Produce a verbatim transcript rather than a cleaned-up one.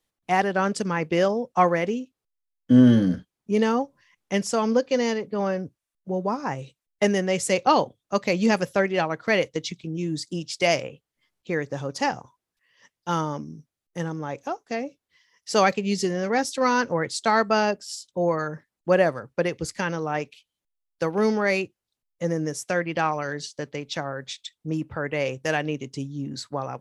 added onto my bill already, mm. you know? And so I'm looking at it going, well, why? And then they say, oh, okay, you have a thirty dollars credit that you can use each day here at the hotel. Um, and I'm like, okay. So I could use it in the restaurant or at Starbucks or whatever. But it was kind of like the room rate and then this thirty dollars that they charged me per day that I needed to use while I